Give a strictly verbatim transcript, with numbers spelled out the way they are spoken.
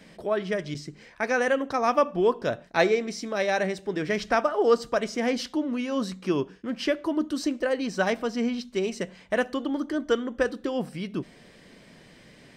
Cole já disse. A galera não calava a boca. Aí a M C Mayara respondeu, já estava osso, parecia High School Musical. Não tinha como tu centralizar e fazer resistência. Era todo mundo cantando no pé do teu ouvido.